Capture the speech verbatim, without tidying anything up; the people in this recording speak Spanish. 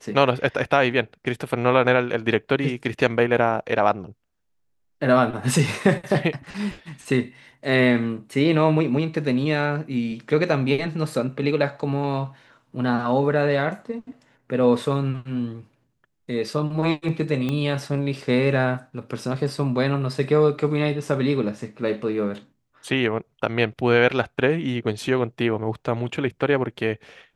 Sí, No, no, est- estaba ahí bien. Christopher Nolan era el, el director y es- Christian Bale era, era Batman. era banda, sí. Sí. Sí, Em, sí, no, muy, muy entretenida y creo que también no son películas como una obra de arte, pero son, eh, son muy entretenidas, son ligeras, los personajes son buenos, no sé qué, qué opináis de esa película, si es que la habéis podido ver. Sí, bueno, también pude ver las tres y coincido contigo. Me gusta mucho la historia porque